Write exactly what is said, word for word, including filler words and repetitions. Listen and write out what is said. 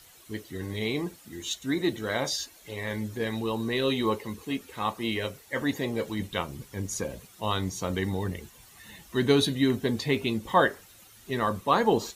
with your name, your street address, and then we'll mail you a complete copy of everything that we've done and said on Sunday morning. For those of you who have been taking part in our Bible